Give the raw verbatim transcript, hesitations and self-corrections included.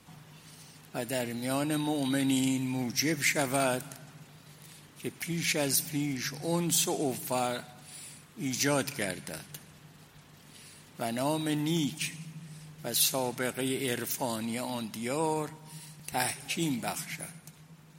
و در میان مؤمنین موجب شود که پیش از پیش انس و الفت ایجاد گردد و نام نیک و سابقه عرفانی آن دیار تحکیم بخشد.